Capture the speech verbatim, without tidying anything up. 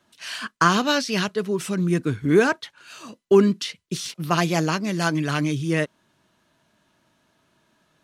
Aber sie hatte wohl von mir gehört und ich war ja lange, lange, lange hier